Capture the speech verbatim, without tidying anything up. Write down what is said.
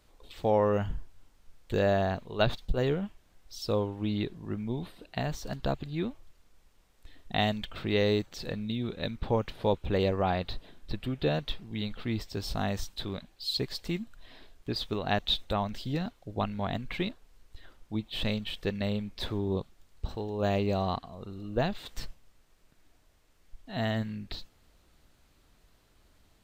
for the left player. So we remove S and W and create a new import for player right. To do that, we increase the size to sixteen. This will add down here one more entry. We change the name to player left, and